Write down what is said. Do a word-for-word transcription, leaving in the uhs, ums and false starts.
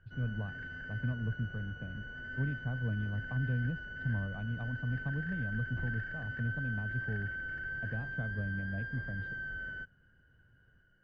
Good life. Like, you're not looking for anything. When you're traveling, you're like, I'm doing this tomorrow. I need, I want someone to come with me. I'm looking for all this stuff. And there's something magical about traveling and making friendships.